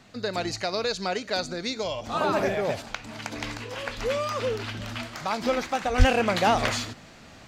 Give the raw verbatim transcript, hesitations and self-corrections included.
De Mariscadores Maricas de Vigo. ¡Ah, Vigo! Van con los pantalones remangados.